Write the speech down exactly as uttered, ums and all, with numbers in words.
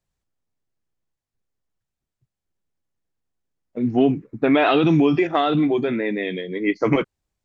वो तो मैं, अगर तुम बोलती हाँ तो मैं बोलता नहीं नहीं नहीं नहीं ये समझ।